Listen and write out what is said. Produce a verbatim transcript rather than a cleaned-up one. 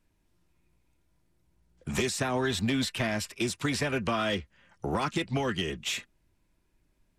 This hour's newscast is presented by Rocket Mortgage.